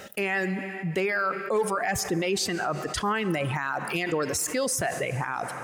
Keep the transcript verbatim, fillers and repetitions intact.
and their overestimation of the time they have and or the skill set they have